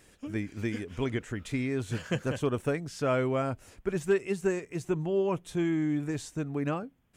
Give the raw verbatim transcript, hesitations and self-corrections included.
the the obligatory tears, that sort of thing. So, uh, but is there is there is there more to this than we know?